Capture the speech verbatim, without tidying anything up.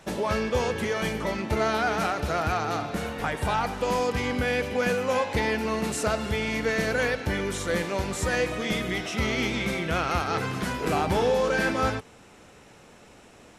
Quando ti ho incontrata hai fatto di me quello che non sa vivere più se non sei qui vicina. L'amore ma